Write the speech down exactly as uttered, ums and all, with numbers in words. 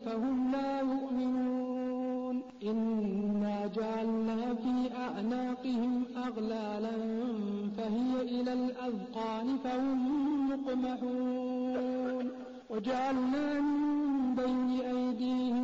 فهم لا يؤمنون إنا جعلنا في أعناقهم أغلالا فهي إلى الأذقان فهم مقمحون وجعلنا من بين أيديهم